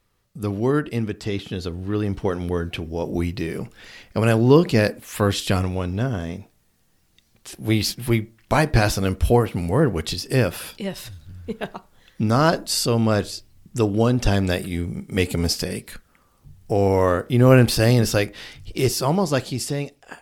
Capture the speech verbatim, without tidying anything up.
The word invitation is a really important word to what we do. And when I look at First John one nine, we we bypass an important word, which is if. If, yeah. Not so much the one time that you make a mistake or, you know what I'm saying? It's like, it's almost like he's saying,